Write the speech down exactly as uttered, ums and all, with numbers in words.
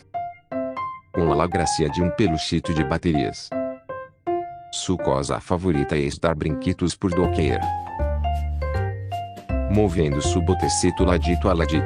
Com a gracia de um peluchito de baterias. Sua coisa favorita é dar brinquitos por doquier. Movendo seu botecito ladito a ladito.